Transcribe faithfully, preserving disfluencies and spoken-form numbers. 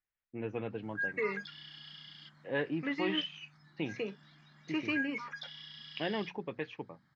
na zona das montanhas. Sim. Uh, e Mas depois. eu- Sim, Sim, sim, sim, sim. sim, diz. Ah, não, desculpa, peço desculpa.